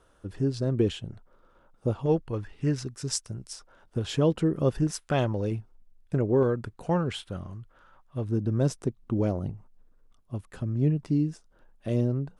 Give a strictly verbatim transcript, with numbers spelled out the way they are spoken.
of his ambition, the hope of his existence, the shelter of his family, in a word, the cornerstone of the domestic dwelling, of communities and